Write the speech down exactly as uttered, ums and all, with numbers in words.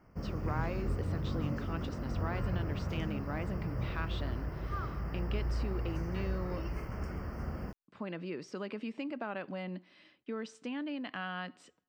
to rise essentially in consciousness, rise in understanding, rise in compassion, and get to a new point of view. So like if you think about it, when you're standing at